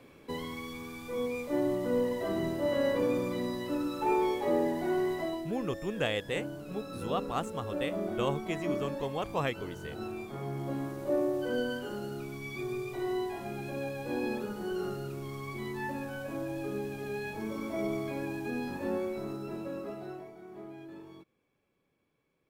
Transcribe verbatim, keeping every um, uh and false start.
মোৰ নতুন ডায়েটে মোক যোৱা পাঁচ মাহতে দহ কেজি ওজন কমোৱাত সহায় কৰিছে।